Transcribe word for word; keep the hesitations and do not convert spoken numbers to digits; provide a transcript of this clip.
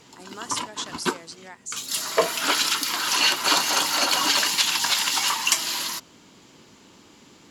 I must rush upstairs and dress.